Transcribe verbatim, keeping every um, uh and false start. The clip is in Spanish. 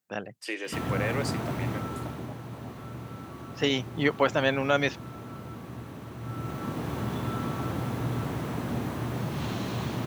Dale. Sí, de superhéroes sí también me gustan. Sí, yo, pues, también uno de mis